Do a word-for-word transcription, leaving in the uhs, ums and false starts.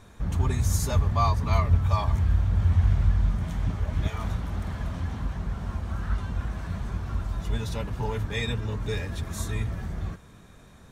twenty-seven miles an hour in the car right now. It's really starting to pull away from A and M a little bit, as you can see.